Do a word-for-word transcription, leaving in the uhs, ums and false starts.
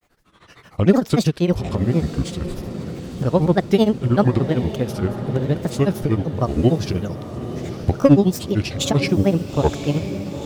אני רוצה שתהיו חכמים מכסף. ברוב הבתים לא מדברים כסף, ובבית הספר ברור שלא. בקורס יש שישה שיעורים פרקטיים